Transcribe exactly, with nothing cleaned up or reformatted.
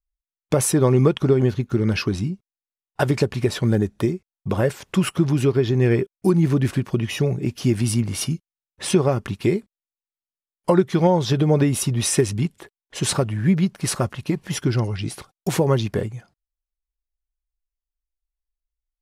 passer dans le mode colorimétrique que l'on a choisi, avec l'application de la netteté. Bref, tout ce que vous aurez généré au niveau du flux de production et qui est visible ici sera appliqué. En l'occurrence, j'ai demandé ici du seize bits. Ce sera du huit bits qui sera appliqué puisque j'enregistre au format JPEG.